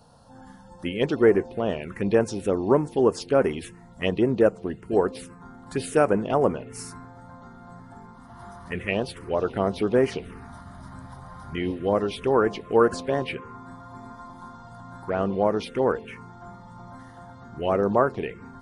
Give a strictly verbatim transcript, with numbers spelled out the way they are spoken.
The integrated plan condenses a roomful of studies and in-depth reports to seven elements. Enhanced water conservation, new water storage or expansion, groundwater storage, water marketing,